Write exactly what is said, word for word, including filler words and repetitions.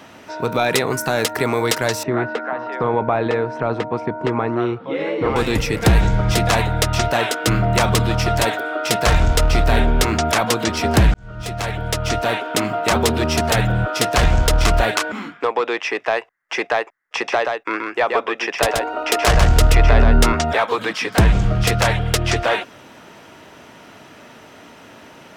Во дворе он ставит кремовый красивый. Снова болею сразу после пневмонии. Но буду читать, читать, читать. м, Я буду читать, читать, читать. м, Я буду читать, читать, читать. м, Я буду читать, читать, читать. Но буду читать, читать, читать. м, Я буду читать, читать, читать. м, Я буду читать, читать, читать.